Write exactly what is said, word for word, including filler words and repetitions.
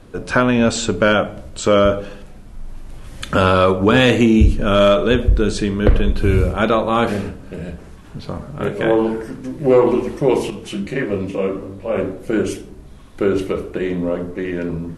telling us about uh, uh, where he uh, lived as he moved into adult life. Yeah, yeah. So, okay. Well, well, of course, at St Kevin's, I played first, first fifteen rugby and